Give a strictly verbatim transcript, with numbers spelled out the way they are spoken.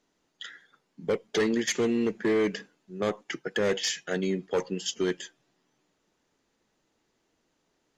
But the Englishmen appeared not to attach any importance to it.